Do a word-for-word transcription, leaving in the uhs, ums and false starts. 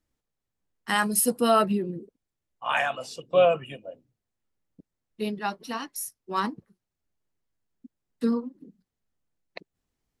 I am a superb human. I am a superb human. Raindrop claps. One, two,